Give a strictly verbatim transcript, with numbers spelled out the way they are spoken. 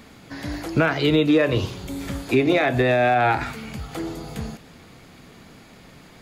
Nah, ini dia nih. Ini ada